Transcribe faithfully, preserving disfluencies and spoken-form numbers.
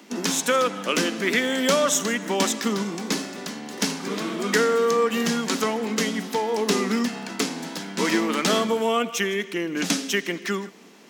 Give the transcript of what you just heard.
Rooster, let me hear your sweet voice coo. Girl, you've thrown me for a loop. Well, you're the number one chick in this chicken coop.